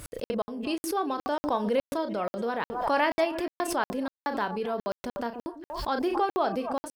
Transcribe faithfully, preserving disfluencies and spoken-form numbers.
ଏବଂ ବିଶ୍ୱ ମତ କଂଗ୍ରେସ ଦଳ ଦ୍ୱାରା କରାଯାଇଥିବା ସ୍ୱାଧୀନତା ଦାବିର ବୈଧତାକୁ ଅଧିକରୁ ଅଧିକ